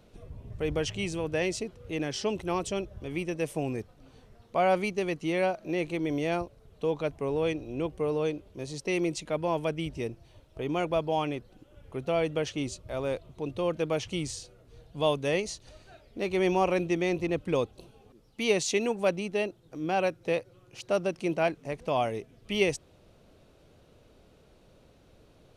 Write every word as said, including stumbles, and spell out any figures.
prej Bashkisë Vaudensit, jena shumë kënaqur me vitet e fundit. Para viteve tjera, ne kemi mjell, tokat përllojnë, nuk përllojnë, me sistemin që ka bën vaditjen, prej Mark Babanit, kryetarit Bashkisë, edhe punëtorët e Bashkisë Vaudens, ne kemi marrë rendimentin e plot. Pjesë që nuk vaditen, merret te shtatëdhjetë kintal hektari. Pjesë